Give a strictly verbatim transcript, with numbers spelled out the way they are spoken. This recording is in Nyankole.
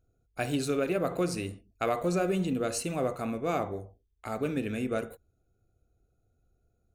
Ah'izooba ry'abakozi, abakozi abaingi nibasiimwa bakama baabo ahabw'emirimo ei barikukora.